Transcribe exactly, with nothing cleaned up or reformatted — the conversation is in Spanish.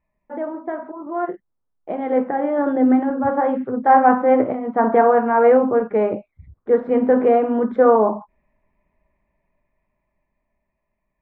¿Te gusta el fútbol? En el estadio donde menos vas a disfrutar va a ser en el Santiago Bernabéu porque yo siento que hay mucho,